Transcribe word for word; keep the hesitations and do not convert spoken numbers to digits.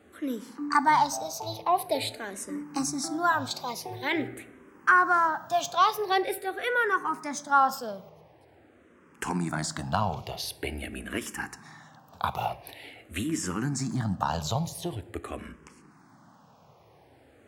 Nicht. Aber es ist nicht auf der Straße. Es ist nur am Straßenrand. Aber der Straßenrand ist doch immer noch auf der Straße. Tommy weiß genau, dass Benjamin recht hat. Aber wie sollen sie ihren Ball sonst zurückbekommen?